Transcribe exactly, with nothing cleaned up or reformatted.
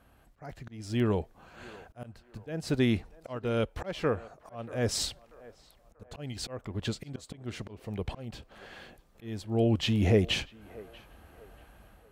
practically zero. And the density, or the pressure on S, the tiny circle, which is indistinguishable from the point, is rho G H.